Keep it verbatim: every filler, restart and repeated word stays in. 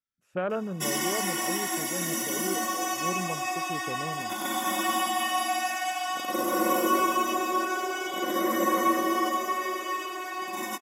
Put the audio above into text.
فعلًا الموضوع من أي اتجاه هتلاقيه غير منطقي تمامًا.